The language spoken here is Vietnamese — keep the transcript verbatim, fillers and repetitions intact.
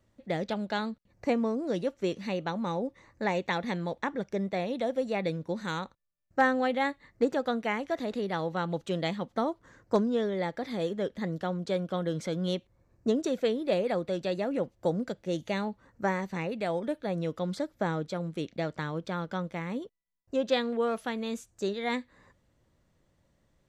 đỡ trông con, thuê mướn người giúp việc hay bảo mẫu lại tạo thành một áp lực kinh tế đối với gia đình của họ. Và ngoài ra, để cho con cái có thể thi đậu vào một trường đại học tốt, cũng như là có thể được thành công trên con đường sự nghiệp, những chi phí để đầu tư cho giáo dục cũng cực kỳ cao và phải đổ rất là nhiều công sức vào trong việc đào tạo cho con cái. Như trang World Finance chỉ ra,